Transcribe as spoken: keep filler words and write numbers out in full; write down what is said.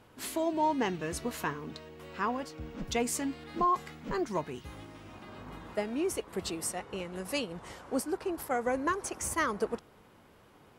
Four more members were found: Howard, Jason, Mark and Robbie. Their music producer, Ian Levine, was looking for a romantic sound that would